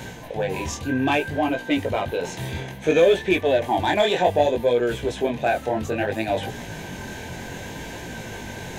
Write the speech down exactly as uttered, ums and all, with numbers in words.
ways you might want to think about this. For those people at home, I know you help all the boaters with swim platforms and everything else.